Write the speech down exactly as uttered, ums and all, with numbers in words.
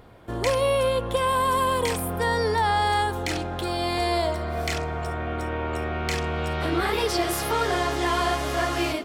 Just full of love.